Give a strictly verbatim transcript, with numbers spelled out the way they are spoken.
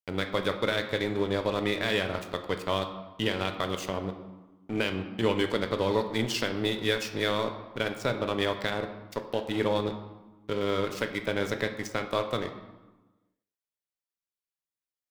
ennek, vagy akkor el kell indulnia valami eljárásnak, hogyha ilyen látványosan nem jól működnek a dolgok, nincs semmi ilyesmi a rendszerben, ami akár csak papíron segítene ezeket tisztán tartani?